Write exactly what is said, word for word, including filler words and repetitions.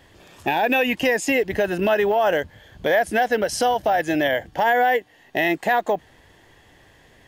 Now I know you can't see it because it's muddy water, but that's nothing but sulfides in there. Pyrite and chalco.